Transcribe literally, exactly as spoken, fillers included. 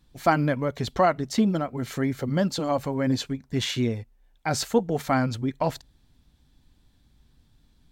Fan Network is proudly teaming up with Free for Mental Health Awareness Week this year. As football fans, we often